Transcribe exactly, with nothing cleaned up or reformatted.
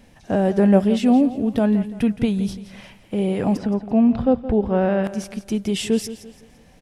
euh, dans leur région ou dans le, tout le pays. Et on se rencontre pour euh, discuter des choses